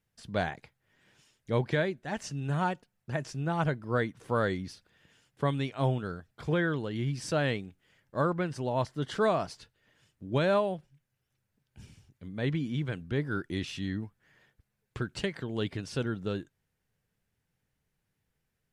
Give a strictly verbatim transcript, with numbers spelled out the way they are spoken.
back. Okay, that's not that's not a great phrase from the owner. Clearly, he's saying Urban's lost the trust. Well, maybe even bigger issue, particularly considered the